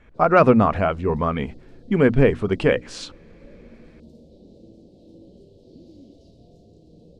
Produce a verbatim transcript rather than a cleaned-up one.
I'd rather not have your money. You may pay for the case.